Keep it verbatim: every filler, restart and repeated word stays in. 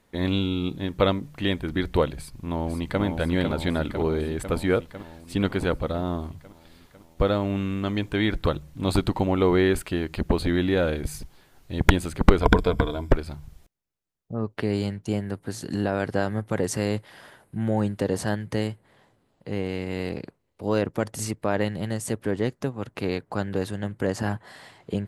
en, en- para clientes virtuales, no únicamente a nivel nacional o de esta ciudad, sino que sea para, para un ambiente virtual. No sé tú cómo lo ves, qué, qué posibilidades eh, piensas que puedes aportar para la empresa. Ok, entiendo. Pues la verdad me parece muy interesante eh, poder participar en, en este proyecto porque cuando es una empresa